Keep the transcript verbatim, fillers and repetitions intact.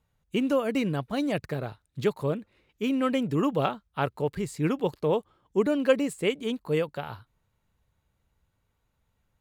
ᱤᱧ ᱫᱚ ᱟᱹᱰᱤ ᱱᱟᱯᱟᱭᱤᱧ ᱟᱴᱠᱟᱨᱟ ᱡᱚᱠᱷᱚᱱ ᱤᱧ ᱱᱚᱸᱰᱮᱧ ᱫᱩᱲᱩᱵᱼᱟ ᱟᱨ ᱠᱚᱯᱷᱤ ᱥᱤᱲᱩᱵ ᱚᱠᱛᱚ ᱩᱰᱟᱹᱱ ᱜᱟᱹᱰᱤ ᱥᱮᱡ ᱤᱧ ᱠᱚᱭᱚᱜ ᱠᱟᱜᱼᱟ ᱾